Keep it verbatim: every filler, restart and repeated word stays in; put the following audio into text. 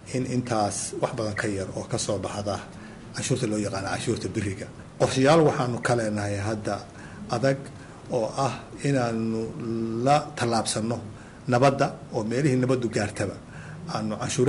in intaas wax badan ka yar oo ka soo baxda cashuurta loo yaqaan cashuurta biriga qorshayaal waxaanu ka leenahay hadda adag oo ah inaanu la tallaabsano nabadda oo meelihii nabaddu gaartaba aanu cashuur